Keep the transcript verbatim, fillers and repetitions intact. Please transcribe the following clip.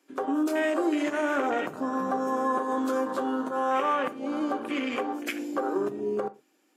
मेरी आँखों में जुदाई की